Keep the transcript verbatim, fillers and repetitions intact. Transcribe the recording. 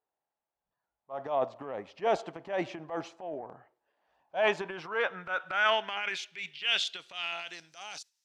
By God's grace. Justification, verse four. As it is written, that thou mightest be justified in thy